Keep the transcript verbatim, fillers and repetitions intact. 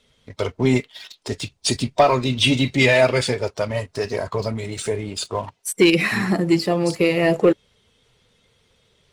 Per cui se ti, se ti parlo di G D P R sai esattamente a cosa mi riferisco. Sì, diciamo che è quello